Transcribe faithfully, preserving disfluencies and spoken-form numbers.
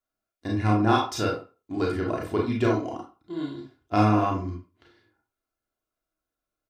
and how not to live your life, what you don't want. Mm. Um,